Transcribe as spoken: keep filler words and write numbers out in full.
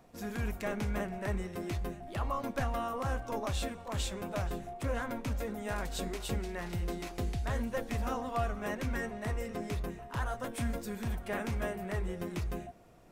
Sürürken məndən eləyir, yaman bəlalar dolaşır başımda. Görəm bu dünya kimi kimdən eləyir. Məndə bir hal var, məni məndən eləyir. Arada güldürürkən məndən eləyir.